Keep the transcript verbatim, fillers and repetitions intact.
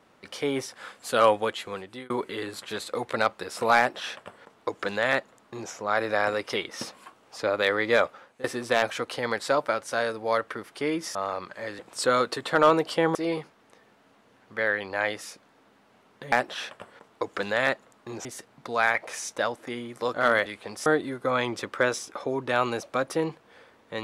the case. So what you want to do is just open up this latch, open that, and slide it out of the case. So there we go. This is the actual camera itself outside of the waterproof case. Um, as, so to turn on the camera, see, very nice latch, open that, and this black stealthy look. Alright, you can start, you're going to press, hold down this button,